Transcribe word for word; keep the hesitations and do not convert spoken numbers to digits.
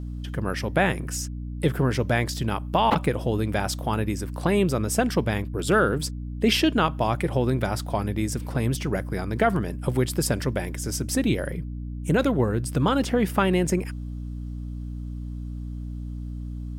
to commercial banks. If commercial banks do not balk at holding vast quantities of claims on the central bank reserves, they should not balk at holding vast quantities of claims directly on the government, of which the central bank is a subsidiary. In other words, the monetary financing